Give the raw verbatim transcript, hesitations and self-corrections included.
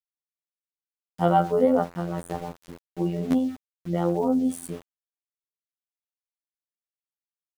abagore bakabaza bati uyu ni Nawomi se?